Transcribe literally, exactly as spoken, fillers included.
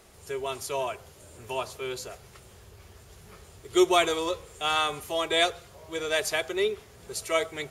to one side and vice versa. A good way to um, find out whether that's happening, the strokeman